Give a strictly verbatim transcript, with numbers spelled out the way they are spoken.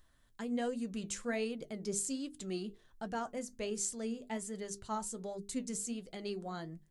I know you betrayed and deceived me about as basely as it is possible to deceive anyone.